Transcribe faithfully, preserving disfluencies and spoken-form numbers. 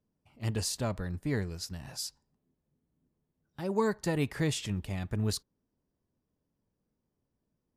and a stubborn fearlessness. I worked at a Christian camp and was